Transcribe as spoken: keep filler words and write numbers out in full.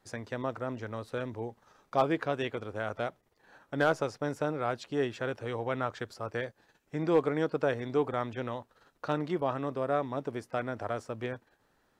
સંખ્યામાં ગ્રામજનો સ્વયંભૂ કાવી ખાતે એકત્ર થયા હતા અને આ સસ્પેન્શન રાજકીય ઇશારે થયો હોવાના આક્ષેપ સાથે હિન્દુ અગ્રણીઓ તથા હિન્દુ ગ્રામજનો ખાનગી વાહનો દ્વારા મત વિસ્તારના ધારાસભ્ય